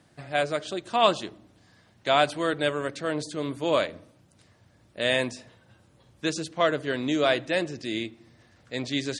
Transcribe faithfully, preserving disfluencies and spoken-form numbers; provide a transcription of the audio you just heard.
has actually called you. God's word never returns to him void. And this is part of your new identity in Jesus